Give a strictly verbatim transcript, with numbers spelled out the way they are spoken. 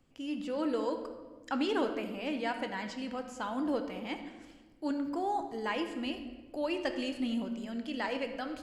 कि जो लोग अमीर होते हैं या फाइनेंशियली बहुत साउंड होते हैं उनको लाइफ में कोई तकलीफ़ नहीं होती है, उनकी लाइफ एकदम